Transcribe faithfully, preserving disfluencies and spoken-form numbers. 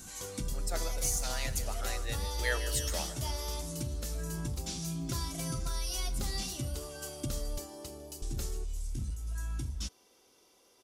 I want to talk about the science behind it, where it was drawn.